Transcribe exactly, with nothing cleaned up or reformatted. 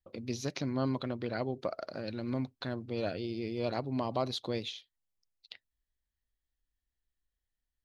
بالذات لما هم كانوا بيلعبوا بقى، لما هم كانوا بيلع- يلعبوا مع بعض سكواش.